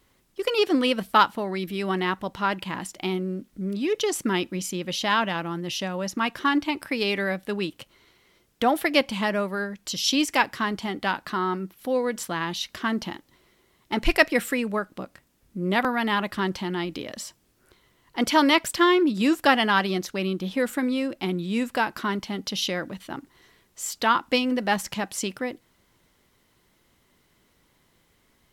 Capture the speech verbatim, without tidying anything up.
You can even leave a thoughtful review on Apple Podcast, and you just might receive a shout out on the show as my content creator of the week. Don't forget to head over to shesgotcontent.com forward slash content and pick up your free workbook. Never run out of content ideas. Until next time, you've got an audience waiting to hear from you, and you've got content to share with them. Stop being the best kept secret